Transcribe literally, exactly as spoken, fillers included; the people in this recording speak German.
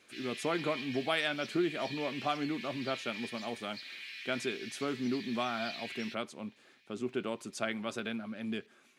überzeugen konnten. Wobei er natürlich auch nur ein paar Minuten auf dem Platz stand, muss man auch sagen. Ganze zwölf Minuten war er auf dem Platz und versuchte dort zu zeigen, was er denn am Ende